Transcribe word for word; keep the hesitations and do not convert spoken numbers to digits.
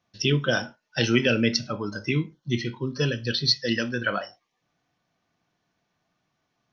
Dispositiu que, a juí del metge facultatiu, dificulte l'exercici del lloc de treball.